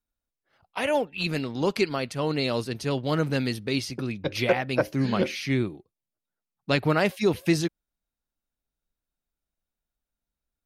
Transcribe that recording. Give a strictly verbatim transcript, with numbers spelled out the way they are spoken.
I don't even look at my toenails until one of them is basically jabbing through my shoe. Like when I feel physical.